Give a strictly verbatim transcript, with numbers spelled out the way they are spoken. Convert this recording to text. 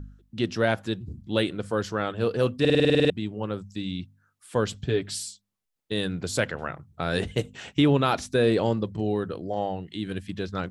get drafted late in the first round. He'll he'll be one of the first picks in the second round. Uh, he will not stay on the board long, even if he does not